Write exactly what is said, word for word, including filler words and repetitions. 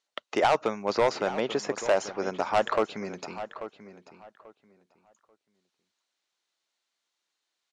The album was also a major success within the hardcore community.